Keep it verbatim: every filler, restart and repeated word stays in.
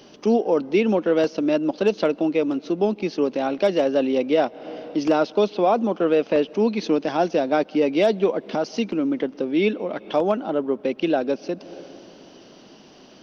To और दीर motorway समेत मुख्तलिफ सड़कों के मनसूबों की सूरत हाल का जायजा लिया गया। इजलास को स्वाद मोटरवे फेज टू की सूरत हाल से आगाह किया गया, जो अट्ठासी किलोमीटर तवील और अट्ठावन अरब रुपए की लागत से